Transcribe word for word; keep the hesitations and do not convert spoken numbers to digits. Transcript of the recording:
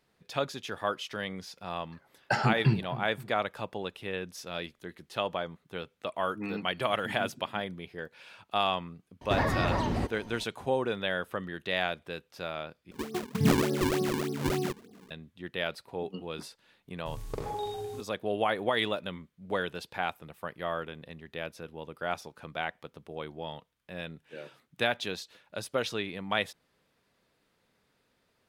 It tugs at your heartstrings. Um, I, you know, I've got a couple of kids. Uh, you, you could tell by the the art mm. that my daughter has behind me here. Um, but uh, there, there's a quote in there from your dad that, uh, and your dad's quote was, you know, it was like, well, why why are you letting him wear this path in the front yard? And and your dad said, well, the grass will come back, but the boy won't. And yeah. that just, especially in my